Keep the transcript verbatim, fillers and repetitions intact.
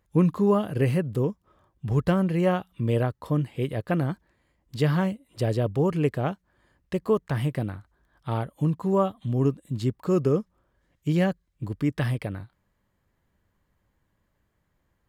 ᱩᱱᱠᱩᱣᱟᱜ ᱨᱮᱦᱮᱫ ᱫᱚ ᱵᱷᱩᱴᱟᱱ ᱨᱮᱭᱟᱜ ᱢᱮᱨᱟᱠ ᱠᱷᱚᱱ ᱦᱮᱡ ᱟᱠᱟᱱᱟ, ᱡᱟᱦᱟᱸᱭ ᱡᱟᱡᱟᱵᱚᱨ ᱞᱮᱠᱟ ᱛᱮᱠᱚ ᱛᱟᱦᱮᱸ ᱠᱟᱱᱟ ᱟᱨ ᱩᱱᱠᱩᱣᱟᱜ ᱢᱩᱲᱩᱫ ᱡᱤᱵᱽᱠᱟᱹ ᱫᱚ ᱤᱭᱟᱠ ᱜᱩᱯᱤ ᱛᱟᱦᱮᱸ ᱠᱟᱱᱟ ᱾